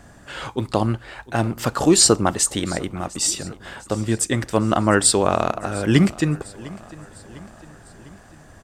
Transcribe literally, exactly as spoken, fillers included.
Und dann ähm, vergrößert man das Thema eben ein bisschen. Dann wird es irgendwann einmal so ein, ein LinkedIn